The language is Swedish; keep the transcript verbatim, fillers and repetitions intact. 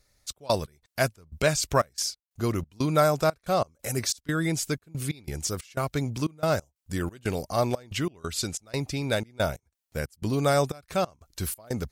Quality at the best price. Go to Blue Nile dot com and experience the convenience of shopping Blue Nile, the original online jeweler since nineteen ninety-nine. That's Blue Nile dot com to find the